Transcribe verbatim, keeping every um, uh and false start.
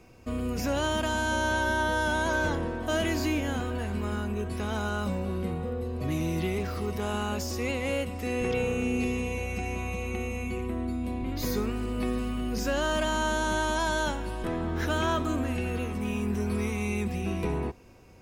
जरा अर्जियां मैं मांगता हूँ मेरे खुदा से तेरी, सुन जरा ख्वाब मेरे नींद में भी